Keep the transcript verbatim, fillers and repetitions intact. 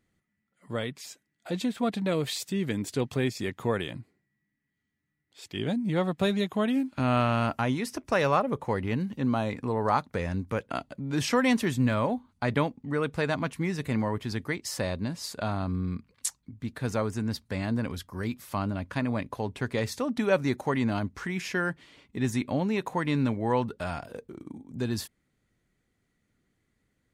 writes, I just want to know if Steven still plays the accordion. Steven, you ever play the accordion? Uh, I used to play a lot of accordion in my little rock band, but uh, the short answer is no. I don't really play that much music anymore, which is a great sadness um, because I was in this band and it was great fun and I kind of went cold turkey. I still do have the accordion, though. I'm pretty sure it is the only accordion in the world uh, that is